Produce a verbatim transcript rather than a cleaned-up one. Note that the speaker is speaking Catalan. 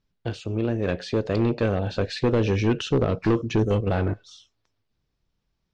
Assumí la direcció tècnica de la secció de jujutsu del Club Judo Blanes.